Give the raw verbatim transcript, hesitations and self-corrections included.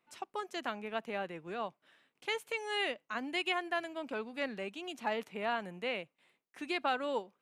첫 번째 단계가 돼야 되고요. 캐스팅을 안 되게 한다는 건 결국엔 레깅이 잘 돼야 하는데 그게 바로